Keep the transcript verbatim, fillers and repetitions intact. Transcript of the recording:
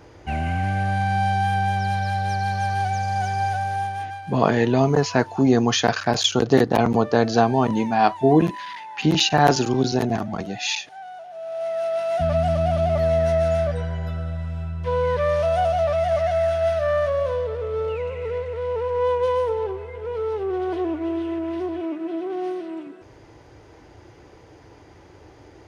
با اعلام سکوی مشخص شده در مدت زمانی معقول پیش از روز نمایش